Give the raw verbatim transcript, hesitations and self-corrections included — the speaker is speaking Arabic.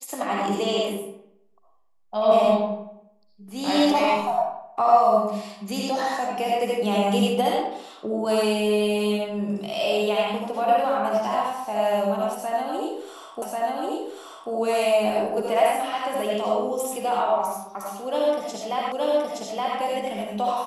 بترسم على الازاز. آه، اه، دي عارفاه. تحفة. اه دي تحفة بجد يعني جدا. و يعني كنت برضو عملتها في وانا في ثانوي وثانوي و... وكنت راسمة حتى زي طاووس كده او عص- عصفورة، كانت شكلها بجد كانت تحفة.